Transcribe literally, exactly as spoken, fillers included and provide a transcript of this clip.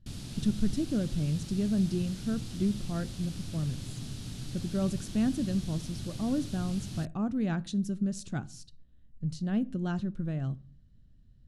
He took particular pains to give Undine her due part in the performance, but the girl's expansive impulses were always balanced by odd reactions of mistrust, and tonight the latter prevailed.